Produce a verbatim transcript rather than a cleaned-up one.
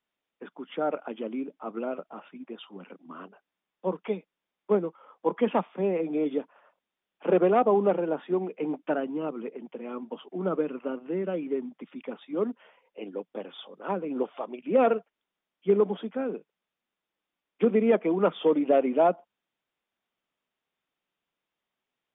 escuchar a Yalil hablar así de su hermana. ¿Por qué? Bueno, porque esa fe en ella revelaba una relación entrañable entre ambos, una verdadera identificación en lo personal, en lo familiar y en lo musical. Yo diría que una solidaridad